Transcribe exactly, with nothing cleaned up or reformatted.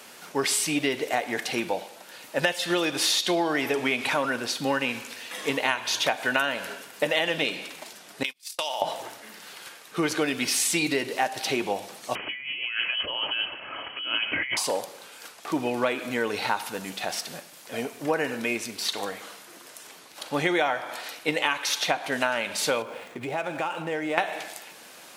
were seated at your table. And that's really the story that we encounter this morning in Acts chapter nine. An enemy named Saul, who is going to be seated at the table of Saul, who will write nearly half of the New Testament. I mean, what an amazing story. Well, here we are in Acts chapter nine. So if you haven't gotten there yet,